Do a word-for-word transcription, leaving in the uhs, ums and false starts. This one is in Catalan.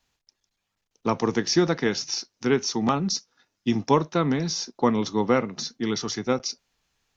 La protecció d'aquests drets humans importa més quan els governs i les societats